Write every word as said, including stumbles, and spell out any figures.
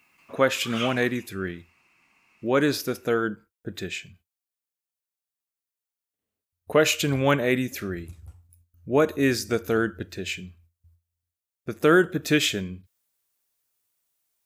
Question one eighty-three. What is the third petition? Question one eighty-three. What is the third petition? The third petition